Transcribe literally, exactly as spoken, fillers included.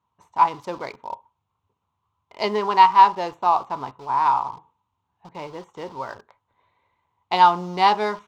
I am so grateful. And then when I have those thoughts, I'm like, wow, okay, this did work. And I'll never